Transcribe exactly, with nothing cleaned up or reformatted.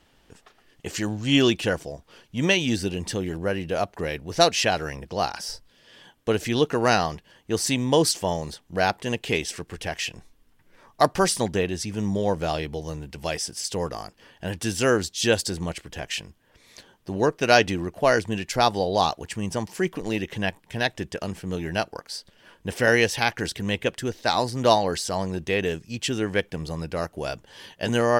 If you're really careful, you may use it until you're ready to upgrade without shattering the glass. But if you look around, you'll see most phones wrapped in a case for protection. Our personal data is even more valuable than the device it's stored on, and it deserves just as much protection. The work that I do requires me to travel a lot, which means I'm frequently to connect, connected to unfamiliar networks. Nefarious hackers can make up to one thousand dollars selling the data of each of their victims on the dark web, and there are